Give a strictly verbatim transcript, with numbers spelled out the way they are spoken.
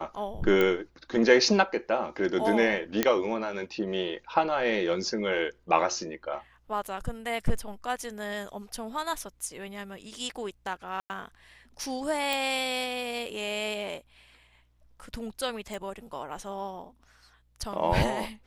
어, 그 굉장히 신났겠다. 그래도 어, 너네 네가 응원하는 팀이 한화의 연승을 막았으니까. 맞아. 근데 그 전까지는 엄청 화났었지. 왜냐하면 이기고 있다가 구 회에 그 동점이 돼버린 거라서 정말 어,